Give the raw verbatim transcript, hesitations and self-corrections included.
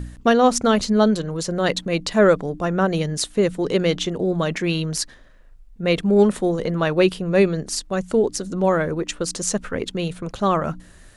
My last night in London was a night made terrible by Mannion's fearful image in all my dreams, made mournful in my waking moments by thoughts of the morrow which was to separate me from Clara.